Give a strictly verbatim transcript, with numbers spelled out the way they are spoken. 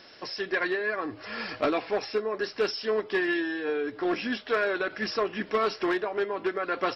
C'est derrière. Alors forcément des stations qui, euh, qui ont juste la puissance du poste ont énormément de mal à passer.